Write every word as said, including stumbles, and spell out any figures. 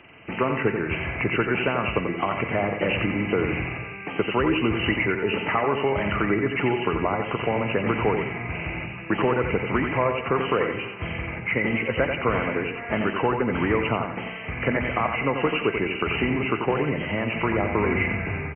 Drum triggers to trigger sounds from the Octopad S P D thirty. The Phrase Loop feature is a powerful and creative tool for live performance and recording. Record up to three parts per phrase, change effects parameters, and record them in real time. Connect optional foot switches for seamless recording and hands-free operation.